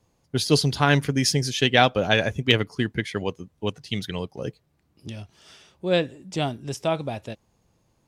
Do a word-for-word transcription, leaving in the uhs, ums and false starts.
there's still some time for these things to shake out, but I, I think we have a clear picture of what the what the team's going to look like. Yeah. Well, John, let's talk about that.